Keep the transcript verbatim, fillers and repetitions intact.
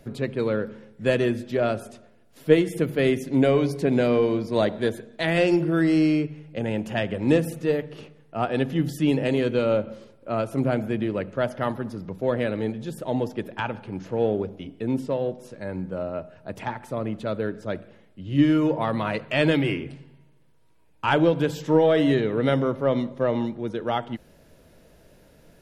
in particular that is just face-to-face, nose-to-nose, like this angry and antagonistic. Uh, and if you've seen any of the, uh, sometimes they do like press conferences beforehand, I mean, it just almost gets out of control with the insults and the attacks on each other. It's like, you are my enemy. I will destroy you. Remember from, from was it Rocky?